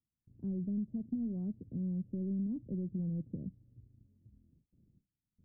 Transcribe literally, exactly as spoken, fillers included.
I then checked my watch, and surely enough, it was one oh two.